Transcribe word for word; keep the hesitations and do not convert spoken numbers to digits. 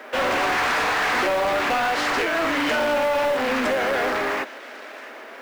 You're much too young.